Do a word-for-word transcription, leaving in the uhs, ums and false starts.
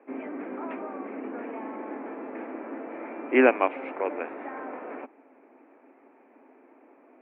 Ile masz uszkodzeń?